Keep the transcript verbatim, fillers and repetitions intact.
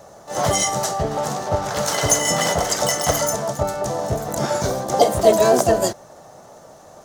It's the ghost of the